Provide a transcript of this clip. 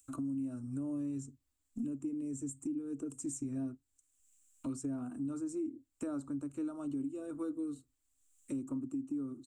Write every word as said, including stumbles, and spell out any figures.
la comunidad no es, no tiene ese estilo de toxicidad. O sea, no sé si te das cuenta que la mayoría de juegos eh, competitivos